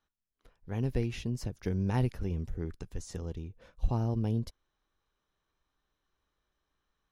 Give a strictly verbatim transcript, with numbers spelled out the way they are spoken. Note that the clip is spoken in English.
Renovations have dramatically improved the facility while maintaining